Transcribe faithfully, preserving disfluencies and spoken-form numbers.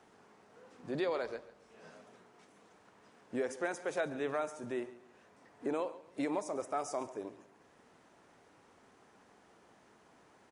Did you hear what I said? You experience special deliverance today. You know, you must understand something.